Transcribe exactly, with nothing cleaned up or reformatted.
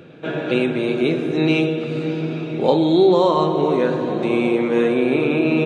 بإذنه والله يهدي من